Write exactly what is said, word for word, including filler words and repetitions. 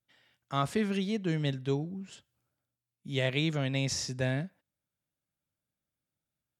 En février deux mille douze, il arrive un incident